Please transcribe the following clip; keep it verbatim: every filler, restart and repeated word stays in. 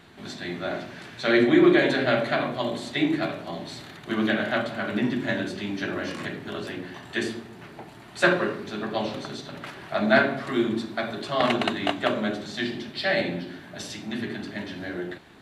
Steam that. So if we were going to have catapults, steam catapults, we were going to have to have an independent steam generation capability dis separate to the propulsion system. And that proved, at the time of the government's decision to change, a significant engineering